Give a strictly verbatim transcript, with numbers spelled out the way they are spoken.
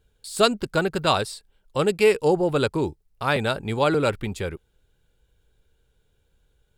సంత్ కనకదాస్, ఒనకే ఓబవ్వలకు ఆయన నివాళులర్పించారు.